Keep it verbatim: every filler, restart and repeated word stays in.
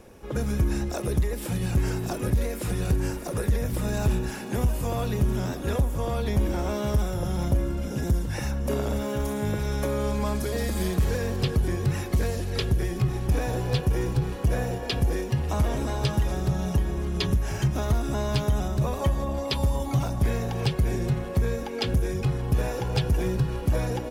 Baby, I go there for you, I go there for you, I go there for you. No falling hard, no falling hard. Uh, my baby, baby, baby, baby, baby. Ah, ah, ah, oh, my baby, baby, baby, baby.